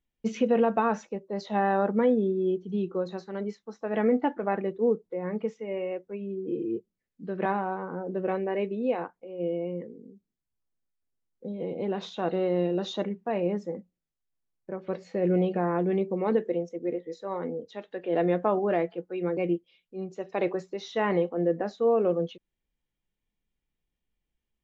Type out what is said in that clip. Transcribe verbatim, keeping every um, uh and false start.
Rischi per la basket, cioè ormai ti dico, cioè, sono disposta veramente a provarle tutte, anche se poi dovrà, dovrà andare via e, e- e lasciare, lasciare il paese. Però forse è l'unica- l'unico modo per inseguire i suoi sogni. Certo che la mia paura è che poi magari inizi a fare queste scene quando è da solo, non ci